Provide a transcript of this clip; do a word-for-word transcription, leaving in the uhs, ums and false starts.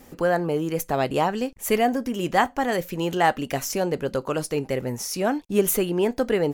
puedan medir esta variable serán de utilidad para definir la aplicación de protocolos de intervención y el seguimiento preventivo